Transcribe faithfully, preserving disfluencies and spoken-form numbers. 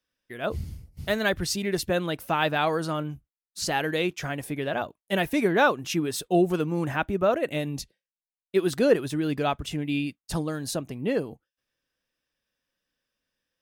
figure it out. And then I proceeded to spend like five hours on Saturday trying to figure that out. And I figured it out, and she was over the moon happy about it. And it was good. It was a really good opportunity to learn something new.